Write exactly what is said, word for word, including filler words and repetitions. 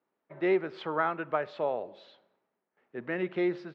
David surrounded by Sauls. In many cases,